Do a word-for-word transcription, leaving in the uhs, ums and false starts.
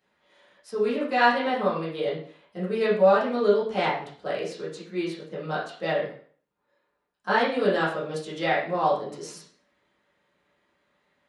So we have got him at home again, and we have bought him a little patent place, which agrees with him much better. I knew enough of Mister Jack Maldon to